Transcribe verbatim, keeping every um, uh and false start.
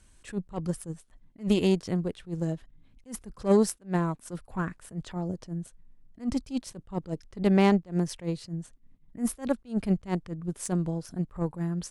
true publicist in the age in which we live is to close the mouths of quacks and charlatans, and to teach the public to demand demonstrations instead of being contented with symbols and programs.